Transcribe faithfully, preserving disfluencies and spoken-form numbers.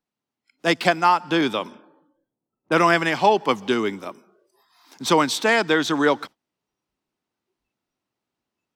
They cannot do them. They don't have any hope of doing them. And so instead, there's a real